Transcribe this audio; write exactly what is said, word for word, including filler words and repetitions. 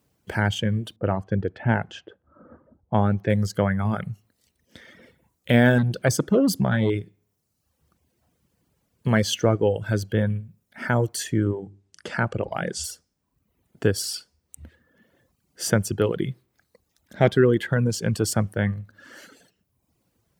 passionate but often detached on things going on. And I suppose my my struggle has been how to capitalize this sensibility, how to really turn this into something